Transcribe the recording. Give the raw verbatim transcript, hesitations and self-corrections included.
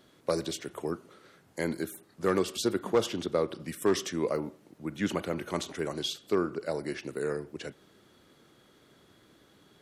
by the district court. And if there are no specific questions about the first two, I w- would use my time to concentrate on his third allegation of error, which had